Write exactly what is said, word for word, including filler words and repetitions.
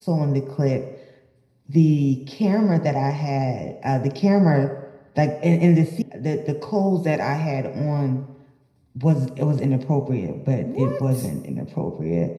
So on the clip, the camera that I had, uh, the camera, like, and, and the, the the clothes that I had on was, it was inappropriate, but what? It wasn't inappropriate.